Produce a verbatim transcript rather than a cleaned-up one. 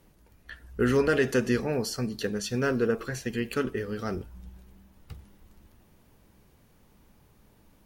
Le journal est adhérent au Syndicat national de la presse agricole et rurale.